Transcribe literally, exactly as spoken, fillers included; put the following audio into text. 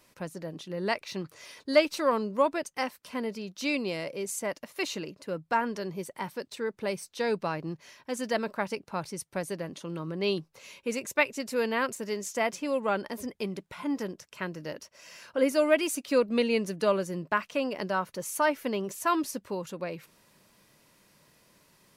presidential election. Later on, Robert F. Kennedy Junior is set officially to abandon his effort to replace Joe Biden as the Democratic Party's presidential nominee. He's expected to announce that instead he will run as an independent candidate. Well, he's already secured millions of dollars in backing, and after siphoning some support away from